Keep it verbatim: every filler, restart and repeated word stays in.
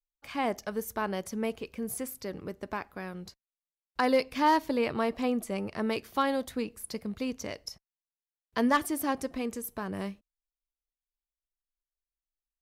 head of the spanner to make it consistent with the background. I look carefully at my painting and make final tweaks to complete it. And that is how to paint a spanner